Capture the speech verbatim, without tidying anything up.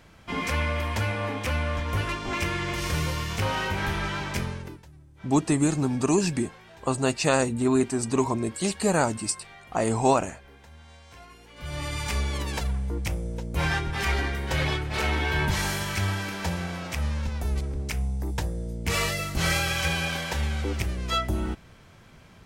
Бути вірним дружбі означає ділити з другом не тільки радість, а й горе.